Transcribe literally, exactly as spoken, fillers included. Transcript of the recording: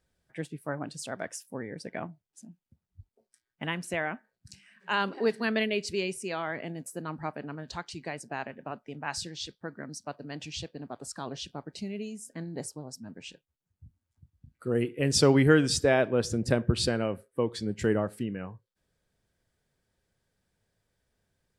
before I went to Starbucks four years ago. So, and I'm Sarah um, with Women in H V A C R, and it's the nonprofit. And I'm going to talk to you guys about it, about the ambassadorship programs, about the mentorship, and about the scholarship opportunities, and as well as membership. Great. And so we heard the stat: less than ten percent of folks in the trade are female.